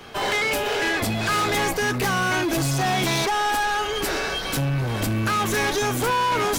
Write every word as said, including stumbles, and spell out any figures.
I miss the conversation. I'll search you for a